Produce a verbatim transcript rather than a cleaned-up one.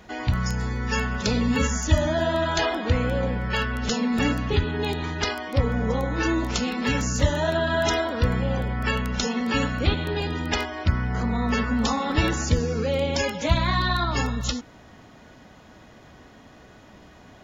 Can you serve it? Can you bring it? Oh, oh, can you serve it? Can you bring it? Come on, come on and serve it down.